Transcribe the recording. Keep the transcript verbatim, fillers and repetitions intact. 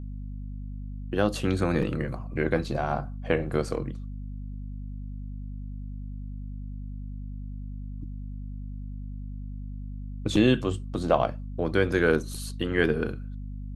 比较轻松一点的音乐嘛，我觉得跟其他黑人歌手比。我其实不不知道哎，我对这个音乐的